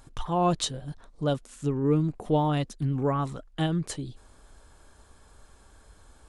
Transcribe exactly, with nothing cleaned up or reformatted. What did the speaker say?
departure left the room quiet and rather empty.